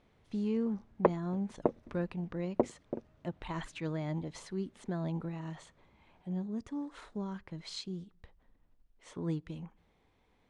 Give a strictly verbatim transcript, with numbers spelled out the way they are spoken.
Few mounds of broken bricks, a pasture land of sweet-smelling grass, and a little flock of sheep sleeping.